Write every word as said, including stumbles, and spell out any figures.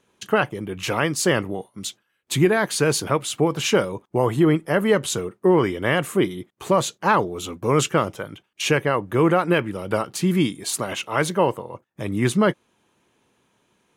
Kraken to giant sandworms. To get access and help support the show while hearing every episode early and ad-free, plus hours of bonus content, check out go.nebula.tv slash Isaac Arthur and use my